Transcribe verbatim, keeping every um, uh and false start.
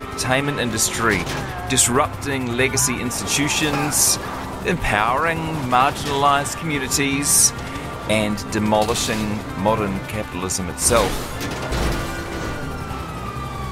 entertainment industry, disrupting legacy institutions, empowering marginalised communities, and demolishing modern capitalism itself.